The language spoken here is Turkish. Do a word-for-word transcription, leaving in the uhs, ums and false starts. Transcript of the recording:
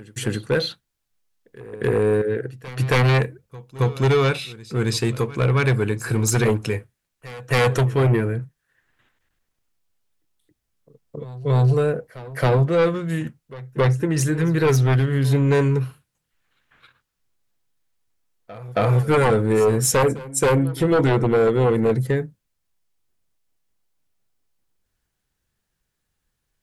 çocuklar. Ee, bir tane topları var. Öyle şey toplar var ya, böyle kırmızı renkli. T top oynuyorlar. Valla kaldı abi, bir baktım izledim biraz, böyle bir hüzünlendim. Abi abi sen sen kim oluyordun abi oynarken?